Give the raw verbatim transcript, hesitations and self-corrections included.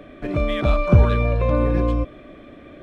Be affirmative.